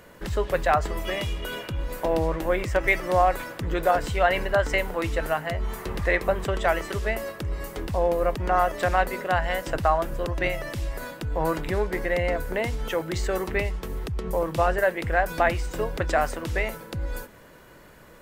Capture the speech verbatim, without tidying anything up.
सौ पचास रुपये। और वही सफ़ेद गवार जो दासिवानी में था सेम वही चल रहा है तिरपन सौ चालीस रुपये। और अपना चना बिक रहा है सत्तावन सौ रुपये। और गेहूँ बिक रहे हैं अपने चौबीस सौ रुपये। और बाजरा बिक रहा है बाईस सौ पचास रुपये।